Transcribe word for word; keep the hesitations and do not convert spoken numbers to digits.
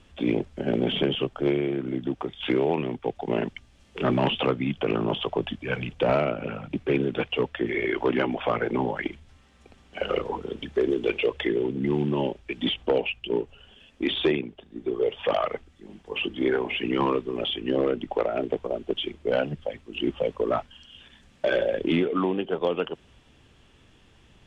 eh, nel senso che l'educazione, un po' come la nostra vita, la nostra quotidianità, eh, dipende da ciò che vogliamo fare noi, eh, dipende da ciò che ognuno è disposto e sente di dover fare. Io non posso dire a un signore ad una signora di quaranta quarantacinque anni fai così, fai colà. Eh, io l'unica cosa che